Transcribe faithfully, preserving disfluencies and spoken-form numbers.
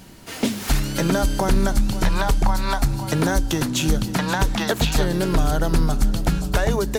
Enakwana, enakwana, enakechia, enakechia, ene marama. Kai wete